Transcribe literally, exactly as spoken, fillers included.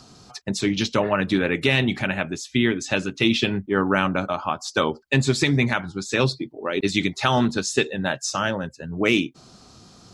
And so you just don't want to do that again. You kind of have this fear, this hesitation. You're around a, a hot stove. And so same thing happens with salespeople, right? Is you can tell them to sit in that silence and wait.